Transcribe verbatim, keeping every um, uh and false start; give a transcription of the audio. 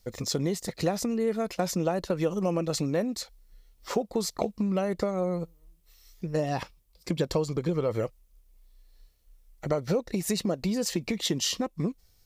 Zunächst der Klassenlehrer, Klassenleiter, wie auch immer man das nennt, Fokusgruppenleiter, ne, es gibt ja tausend Begriffe dafür. Aber wirklich sich mal dieses Figürchen schnappen